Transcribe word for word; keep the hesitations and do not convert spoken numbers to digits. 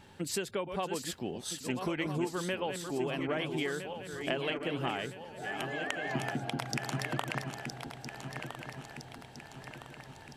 Francisco Public Schools, including Hoover Middle School and right here at Lincoln High.